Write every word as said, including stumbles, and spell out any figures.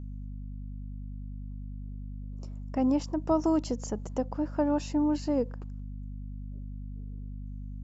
конечно получится ты такой хороший мужик